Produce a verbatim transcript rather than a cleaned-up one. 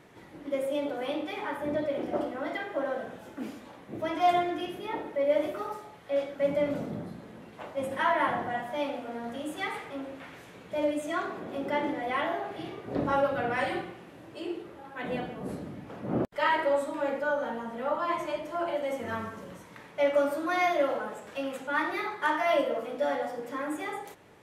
de ciento veinte a ciento treinta kilómetros por hora. Fuente de la noticia, periódico veinte minutos. Les ha hablado para C N I con Noticias en televisión en Carlos Gallardo y Pablo Carballo y María Cruz. El consumo de todas las drogas excepto el de sedantes. El consumo de drogas en España ha caído en todas las sustancias